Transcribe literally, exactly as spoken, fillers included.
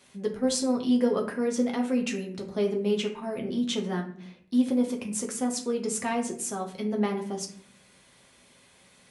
The personal ego occurs in every dream to play the major part in each of them, even if it can successfully disguise itself in the manifest